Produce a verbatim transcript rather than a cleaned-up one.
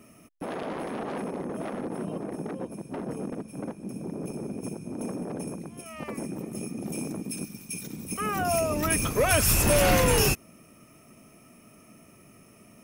Merry Christmas!